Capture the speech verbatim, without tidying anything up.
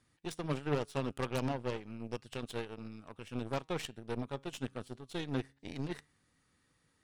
Jest to możliwe od strony programowej dotyczącej określonych wartości, tych demokratycznych, konstytucyjnych i innych.